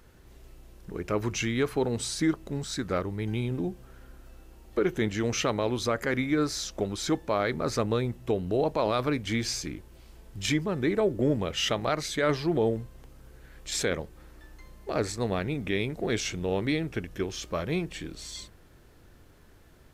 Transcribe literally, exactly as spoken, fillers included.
No oitavo dia foram circuncidar o menino. Pretendiam chamá-lo Zacarias como seu pai, mas a mãe tomou a palavra e disse: de maneira alguma, chamar-se-á João. Disseram: mas não há ninguém com este nome entre teus parentes.